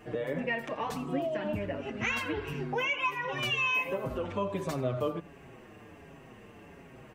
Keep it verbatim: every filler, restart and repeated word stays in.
There. We gotta put all these leaves on here though. Can you help me? We're gonna win! Don't, don't focus on that. Focus.